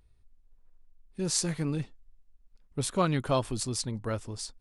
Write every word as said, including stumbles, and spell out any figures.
Yes, secondly. Raskolnikov was listening breathless.